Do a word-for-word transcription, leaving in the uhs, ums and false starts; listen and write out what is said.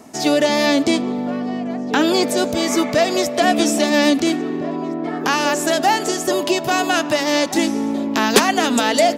Studenti, angithu pizu pay Mister Vicente. Akasebenzi simkhipha ama battery. Akana mali